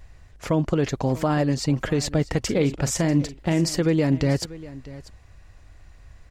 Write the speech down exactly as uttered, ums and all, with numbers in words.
from political violence increased by thirty-eight percent, and civilian deaths